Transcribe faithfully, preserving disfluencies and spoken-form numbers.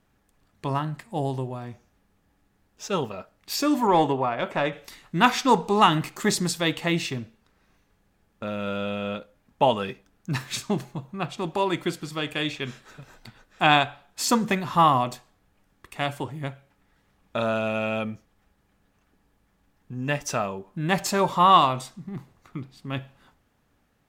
Blank all the way. Silver. Silver all the way, okay. National blank Christmas vacation. Uh, Bolly. National National Bolly Christmas vacation. Uh, something hard. Be careful here. Um, Netto. Netto hard. Goodness me.